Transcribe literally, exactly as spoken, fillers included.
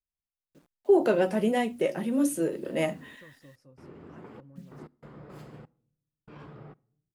効果が足りないってありますよね。そうそうそうそう、あると思います。